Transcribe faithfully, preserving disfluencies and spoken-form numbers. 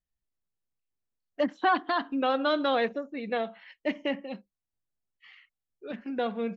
No, no, no, eso sí, no. No